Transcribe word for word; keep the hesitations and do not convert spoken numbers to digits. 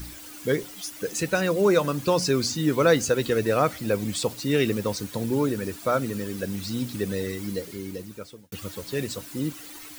C'est un héros et en même temps, c'est aussi, voilà, il savait qu'il y avait des rafles, il a voulu sortir, il aimait danser le tango, il aimait les femmes, il aimait la musique, il aimait, il a, et il a dit personne ne m'empêchera de sortir, il est sorti.